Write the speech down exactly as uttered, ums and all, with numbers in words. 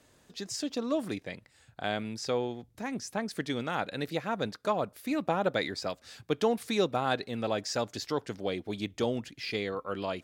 It's such a lovely thing. Um, so thanks, thanks for doing that. And if you haven't, God, feel bad about yourself, but don't feel bad in the like self-destructive way where you don't share or like